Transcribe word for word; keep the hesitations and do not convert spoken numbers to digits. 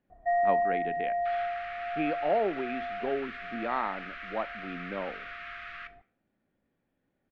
how great it is. He always goes beyond what we know.